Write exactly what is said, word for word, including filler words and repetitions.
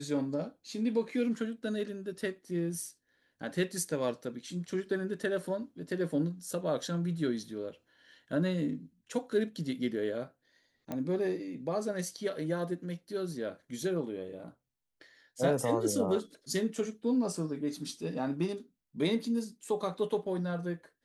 televizyonda. Şimdi bakıyorum çocukların elinde Tetris. Yani Tetris de var tabii ki. Şimdi çocukların elinde telefon ve telefonla sabah akşam video izliyorlar. Yani çok garip gidi- geliyor ya. Yani böyle bazen eski yad etmek diyoruz ya. Güzel oluyor ya. Sen, Evet senin abi ya. nasıldı? Senin çocukluğun nasıldı geçmişte? Yani benim benimkinde sokakta top oynardık.